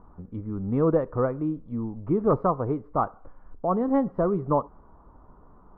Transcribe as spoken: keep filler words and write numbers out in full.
If you nail that correctly, you give yourself a head start. But on the other hand, salary is not